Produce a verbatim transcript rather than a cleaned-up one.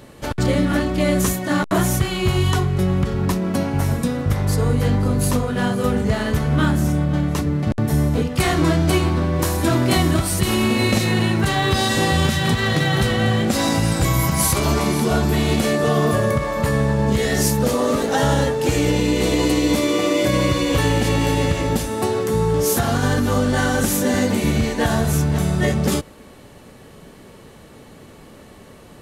Lleno el que está vacío, soy el consolador de almas, y quemo en ti lo que no sirve. Soy tu amigo y estoy aquí. Sano las heridas de tu